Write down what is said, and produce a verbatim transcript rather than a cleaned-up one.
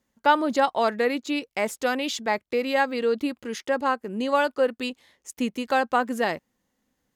म्हाका म्हज्या ऑर्डरीची ॲस्टोनिश बॅक्टेरिया विरोधी पृष्ठभाग निवळ करपी स्थिती कळपाक जाय